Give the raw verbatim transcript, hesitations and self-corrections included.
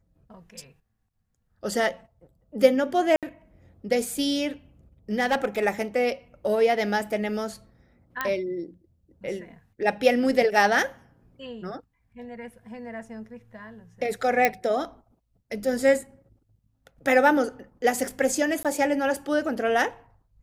Ok. O sea, de no poder decir nada porque la gente hoy además tenemos Ah, el, o el- sea, la piel muy delgada, sí, ¿no? genera- generación cristal, o sea. Es correcto. Entonces, pero vamos, las expresiones faciales no las pude controlar.